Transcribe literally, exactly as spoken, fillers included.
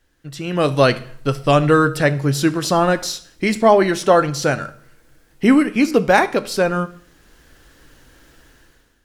team of like the Thunder, technically Supersonics, he's probably your starting center. He would he's the backup center